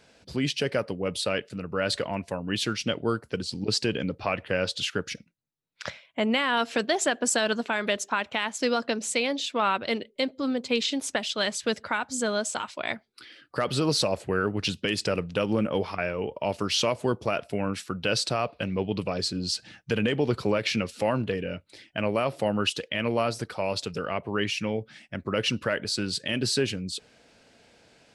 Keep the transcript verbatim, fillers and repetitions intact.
Please check out the website for the Nebraska On-Farm Research Network that is listed in the podcast description. And now for this episode of the Farm Bits podcast, we welcome Sam Schwab, an implementation specialist with Cropzilla Software. Cropzilla Software, which is based out of Dublin, Ohio, offers software platforms for desktop and mobile devices that enable the collection of farm data and allow farmers to analyze the cost of their operational and production practices and decisions.